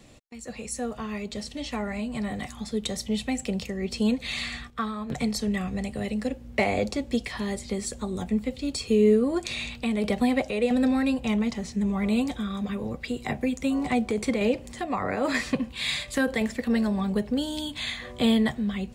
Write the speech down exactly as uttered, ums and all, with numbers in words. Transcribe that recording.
Guys, okay, so I just finished showering and then I also just finished my skincare routine, um and so now I'm gonna go ahead and go to bed because it is eleven fifty-two and I definitely have an eight A M in the morning and my test in the morning. um I will repeat everything I did today tomorrow. So thanks for coming along with me in my